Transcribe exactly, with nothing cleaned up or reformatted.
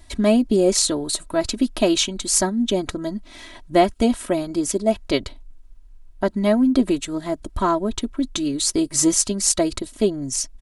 It may be a source of gratification to some gentlemen that their friend is elected, but no individual had the power to produce the existing state of things.